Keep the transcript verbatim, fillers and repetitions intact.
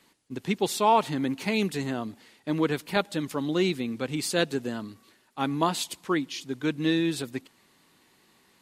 And the people sought him and came to him and would have kept him from leaving, but he said to them, I must preach the good news of the